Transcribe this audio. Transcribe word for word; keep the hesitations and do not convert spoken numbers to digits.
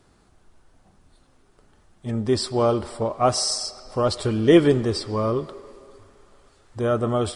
in this world for us, for us to live in this world, they are the most